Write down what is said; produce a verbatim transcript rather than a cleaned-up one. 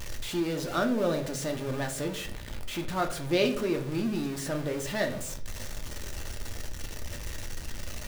She is unwilling to send you a message. She talks vaguely of meeting you some days hence.